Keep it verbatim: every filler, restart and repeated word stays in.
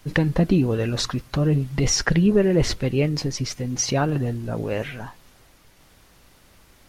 Il tentativo dello scrittore di descrivere l'esperienza esistenziale della guerra.